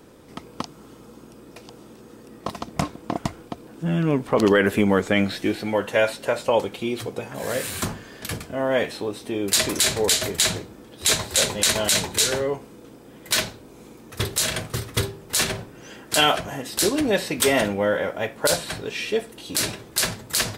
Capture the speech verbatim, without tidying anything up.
And we'll probably write a few more things, do some more tests, test all the keys, what the hell, right? Alright, so let's do two, four, six, seven, eight, nine, zero. Now, it's doing this again where I press the shift key